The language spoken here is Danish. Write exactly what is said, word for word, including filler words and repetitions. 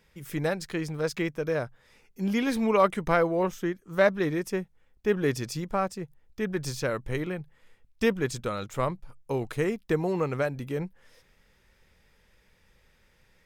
i finanskrisen. Hvad skete der der? En lille smule Occupy Wall Street. Hvad blev det til? Det blev til Tea Party. Det blev til Sarah Palin. Det blev til Donald Trump. Okay, dæmonerne vandt igen.